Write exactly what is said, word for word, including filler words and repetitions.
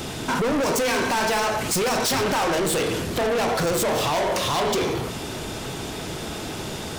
如果这样，大家只要呛到冷水，都要咳嗽好好久。